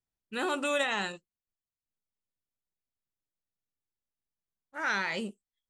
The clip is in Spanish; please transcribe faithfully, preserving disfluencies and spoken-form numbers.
No es Honduras. Ay.